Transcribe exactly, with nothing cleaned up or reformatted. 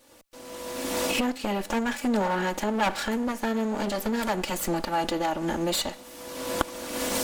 یاد گرفتم وقتی ناراحتم لبخند بزنم و اجازه ندم کسی متوجه درونم بشه.